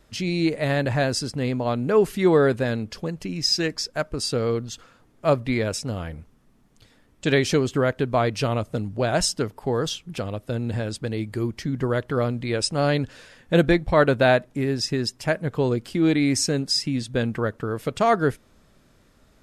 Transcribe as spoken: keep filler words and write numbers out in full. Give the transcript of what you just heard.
G and has his name on no fewer than twenty-six episodes of D S nine. Today's show is directed by Jonathan West, of course. Jonathan has been a go-to director on D S nine, and a big part of that is his technical acuity since he's been director of photography